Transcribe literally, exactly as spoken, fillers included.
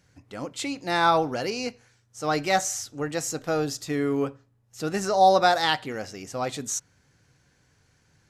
Don't cheat now. Ready? So I guess we're just supposed to... So this is all about accuracy, so I should...